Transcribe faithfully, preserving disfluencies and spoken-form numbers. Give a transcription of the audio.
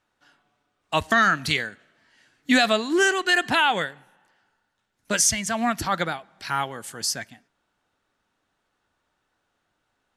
affirmed here. You have a little bit of power. But saints, I want to talk about power for a second.